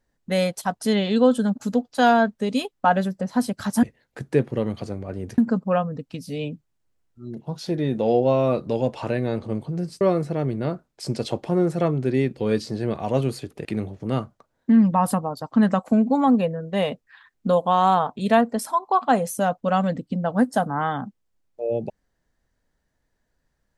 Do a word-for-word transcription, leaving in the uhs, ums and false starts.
내 잡지를 읽어주는 구독자들이 말해줄 때 사실 가장 그때 보람을 가장 많이 느. 큰 보람을 느끼지. 음, 확실히 너가 너가 발행한 그런 콘텐츠를 하는 사람이나 진짜 접하는 사람들이 너의 진심을 알아줬을 때 느끼는 거구나. 응, 맞아, 맞아. 근데 나 궁금한 게 있는데, 너가 일할 때 성과가 있어야 보람을 느낀다고 했잖아. 어,